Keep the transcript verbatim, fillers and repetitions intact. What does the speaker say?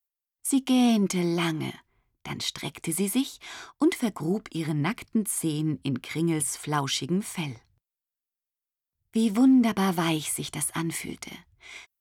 Sie gähnte lange, dann streckte sie sich und vergrub ihre nackten Zehen in Kringels flauschigem Fell. Wie wunderbar weich sich das anfühlte.